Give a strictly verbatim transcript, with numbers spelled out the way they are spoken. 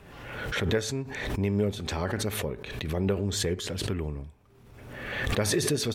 Stattdessen nehmen wir uns den Tag als Erfolg, die Wanderung selbst als Belohnung. Das ist es, was